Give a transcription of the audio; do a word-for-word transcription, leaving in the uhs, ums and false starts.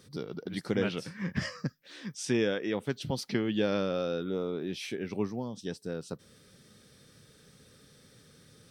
de, de, du collège. C'est euh, et en fait, je pense qu'il y a, le, et je, je rejoins, il y a cette, ça